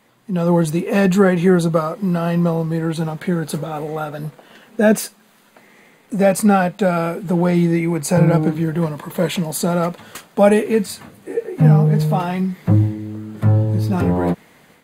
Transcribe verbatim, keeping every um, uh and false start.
In other words, the edge right here is about nine millimeters, and up here it's about eleven. That's that's not uh, the way that you would set it up if you're doing a professional setup, but it, it's you know it's fine. It's not a great.